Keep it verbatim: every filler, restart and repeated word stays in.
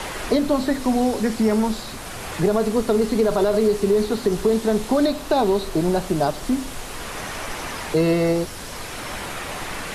Entonces, como decíamos, Gramático establece que la palabra y el silencio se encuentran conectados en una sinapsis, eh,